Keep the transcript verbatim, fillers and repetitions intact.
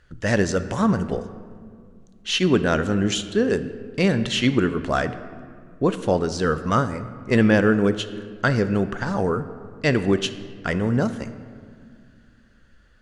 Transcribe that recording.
That is abominable. She would not have understood, and she would have replied, What fault is there of mine in a matter in which I have no power and of which I know nothing?